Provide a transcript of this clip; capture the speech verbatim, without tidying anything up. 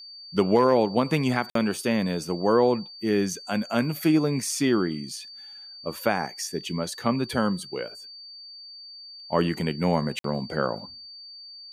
The world, one thing you have to understand is the world is an unfeeling series of facts that you must come to terms with, or you can ignore them at your own peril.